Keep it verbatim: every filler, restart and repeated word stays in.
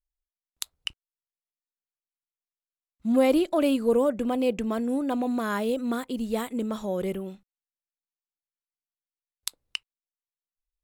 Mweri ũrĩ igũrũ, nduma nĩ ndumanu, namo maĩ ma iria nĩ mahoreru.